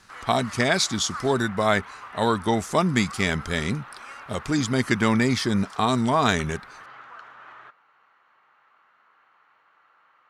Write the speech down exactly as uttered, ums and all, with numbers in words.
podcast is supported by our GoFundMe campaign. Uh, please make a donation online at